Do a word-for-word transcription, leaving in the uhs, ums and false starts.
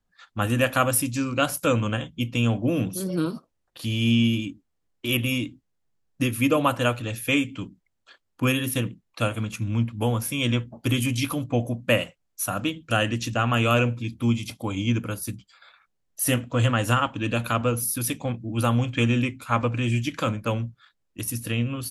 mas ele acaba se desgastando, né? E tem alguns Uhum. que ele, devido ao material que ele é feito, por ele ser teoricamente muito bom assim, ele prejudica um pouco o pé, sabe? Para ele te dar maior amplitude de corrida, para você se correr mais rápido, ele acaba, se você com- usar muito ele, ele acaba prejudicando. Então, esses treinos